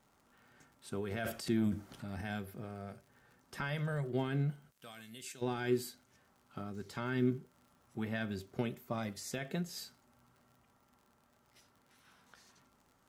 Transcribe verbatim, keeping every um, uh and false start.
So we have to uh, have uh, timer one dot initialize. Uh, the time we have is zero point five seconds.